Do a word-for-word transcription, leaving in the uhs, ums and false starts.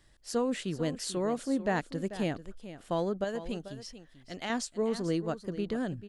So she so went she sorrowfully went back, sorrowfully to, the back to the camp, followed by the Pinkies, and asked Rosalie what could be done.